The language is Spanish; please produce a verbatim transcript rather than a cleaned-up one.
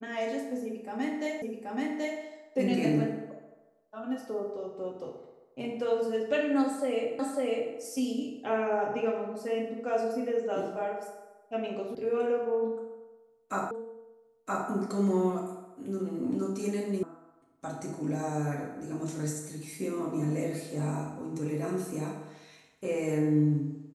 a ella específicamente, específicamente teniendo en cuenta todo, todo, todo, todo. Entonces, pero no sé, no sé si, uh, digamos, no sé, en tu caso, si les das barbs también con su nutriólogo. Ah, ah, como no, no tienen ni particular, digamos, restricción, ni alergia o intolerancia, eh,